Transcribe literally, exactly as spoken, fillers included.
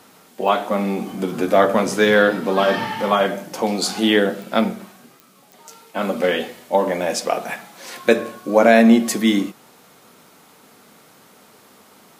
black one, the, the dark ones there, the light, the light tones here. I'm, I'm not very organized about that. But what I need to be